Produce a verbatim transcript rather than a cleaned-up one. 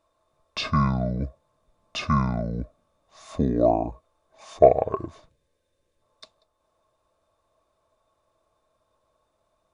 two, two, four, five.